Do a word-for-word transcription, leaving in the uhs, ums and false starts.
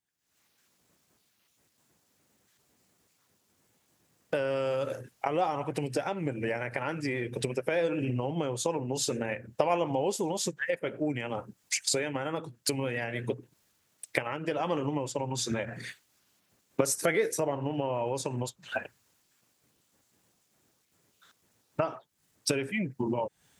آآ لأ، أنا كنت متأمّل، يعني كان عندي كنت متفائل إن هُم يوصلوا لنُص النهائي، طبعًا لمّا وصلوا نُص النهائي فاجئوني أنا شخصيًا، مع إن أنا كنت م يعني كنت كان عندي الأمل إن هُم يوصلوا لنُص النهائي. بس اتفاجئت طبعًا إن هُم وصلوا لنُص النهائي. لأ، محترفين كلّهم.